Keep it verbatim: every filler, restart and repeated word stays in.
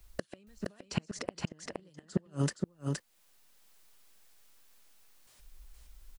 The famous text editor Linux world.